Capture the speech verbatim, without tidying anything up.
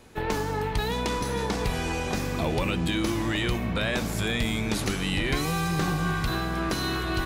I wanna do real bad things with you.